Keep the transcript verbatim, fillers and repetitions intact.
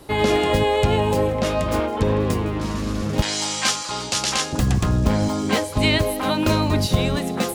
Я с детства научилась быть